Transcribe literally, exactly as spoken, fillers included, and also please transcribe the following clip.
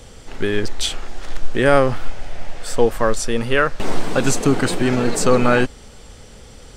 which we have so far seen here. I just took a swim and it's so nice.